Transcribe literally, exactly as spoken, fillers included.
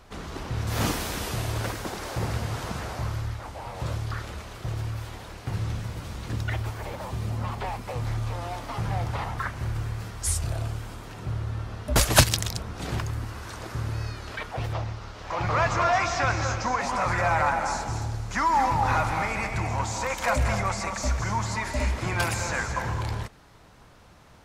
Congratulations, Truest Aviarans! You have made it to Jose Castillo's exclusive inner circle.